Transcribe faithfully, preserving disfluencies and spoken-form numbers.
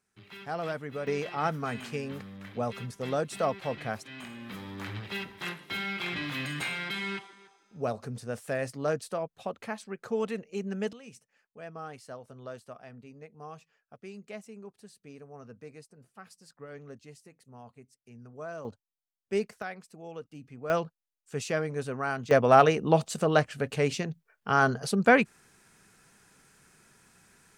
Hello everybody, I'm Mike King. Welcome to the Lodestar podcast. Welcome to the first Lodestar podcast recording in the Middle East, where myself and Lodestar M D Nick Marsh have been getting up to speed on one of the biggest and fastest growing logistics markets in the world. Big thanks to all at D P World for showing us around Jebel Ali, lots of electrification and some very